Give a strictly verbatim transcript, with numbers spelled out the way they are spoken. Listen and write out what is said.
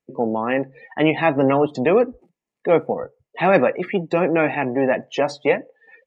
mind and you have the knowledge to do it, go for it. However, if you don't know how to do that just yet,